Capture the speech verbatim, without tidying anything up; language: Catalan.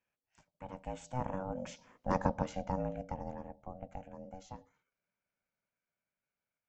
Per aquestes raons, la capacitat militar de la República Irlandesa